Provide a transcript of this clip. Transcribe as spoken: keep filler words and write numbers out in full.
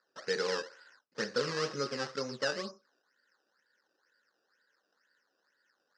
Pero, centrándonos en lo que me has preguntado,